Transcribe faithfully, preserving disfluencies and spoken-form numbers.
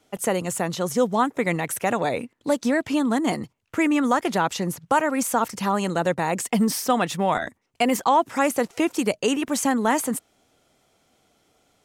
setting essentials you'll want for your next getaway, like European linen, premium luggage options, buttery soft Italian leather bags, and so much more. And is all priced at fifty to eighty percent less than